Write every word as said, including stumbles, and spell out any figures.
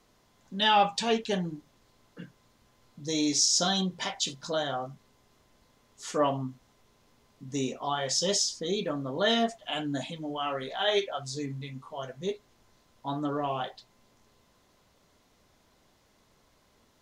Now I've taken the same patch of cloud from the I S S feed on the left and the Himawari eight, I've zoomed in quite a bit, on the right.